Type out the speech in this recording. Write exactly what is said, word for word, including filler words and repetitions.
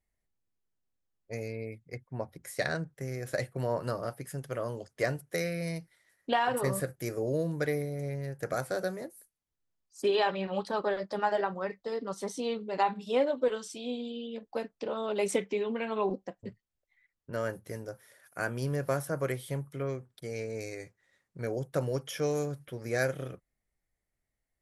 Eh, es como asfixiante, o sea, es como, no, asfixiante, pero angustiante, esa Claro, incertidumbre, ¿te pasa también? sí, a mí mucho con el tema de la muerte, no sé si me da miedo, pero sí encuentro la incertidumbre, no me gusta. No entiendo. A mí me pasa, por ejemplo, que me gusta mucho estudiar